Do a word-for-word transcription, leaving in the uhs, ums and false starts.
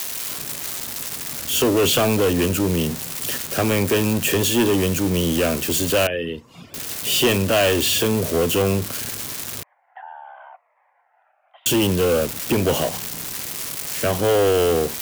受过伤的原住民，他们跟全世界的原住民一样，就是在现代生活中适应的并不好，然后